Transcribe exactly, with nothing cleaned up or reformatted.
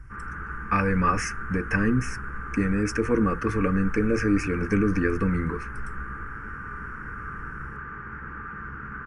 Además, The Times tiene este formato solamente en las ediciones de los días domingos.